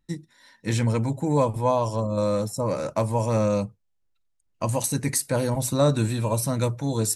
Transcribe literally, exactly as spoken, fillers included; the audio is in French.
Et j'aimerais beaucoup avoir, euh, ça, avoir, euh, avoir cette expérience-là de vivre à Singapour et